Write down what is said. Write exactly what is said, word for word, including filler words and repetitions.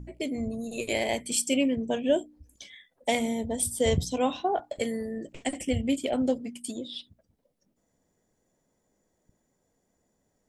إني آه، تشتري من بره. آه بس بصراحة الأكل البيتي أنضف بكتير.